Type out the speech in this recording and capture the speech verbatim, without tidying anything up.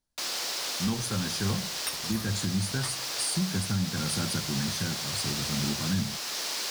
No obstant això, dits accionistes sí que estan interessats a conèixer el seu desenvolupament.